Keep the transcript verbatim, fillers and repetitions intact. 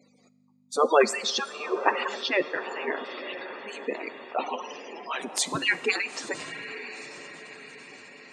Sometimes they show you a hatchet earlier. They're leaving the home. When they're getting to the